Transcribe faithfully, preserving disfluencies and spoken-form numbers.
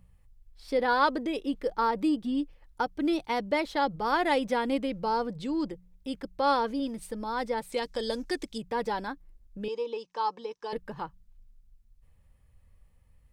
शराब दे इक आदी गी अपने ऐबै शा बाह्‌र आई जाने दे बावजूद इक भावहीन समाज आसेआ कलंकत कीता जाना मेरे लेई काबले करक हा।